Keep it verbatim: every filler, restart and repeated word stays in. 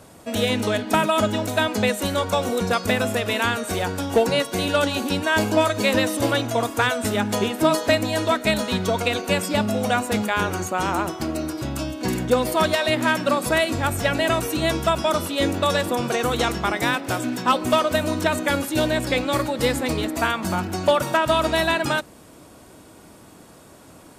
Viendo el valor de un campesino con mucha perseverancia, con estilo original porque es de suma importancia, y sosteniendo aquel dicho que el que se apura se cansa. Yo soy Alejandro Seijas, llanero ciento por ciento de sombrero y alpargatas, autor de muchas canciones que enorgullecen mi estampa, portador de la hermandad.